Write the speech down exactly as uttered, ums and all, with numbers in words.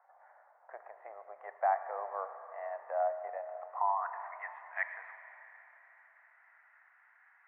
could conceivably get back over and uh, get into the pond if we get some excess